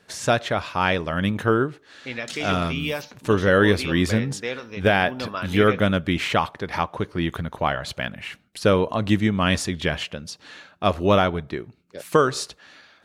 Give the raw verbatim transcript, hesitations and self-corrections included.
such a high learning curve um, for various reasons that you're going to be shocked at how quickly you can acquire Spanish. So I'll give you my suggestions of what I would do. Yeah. First,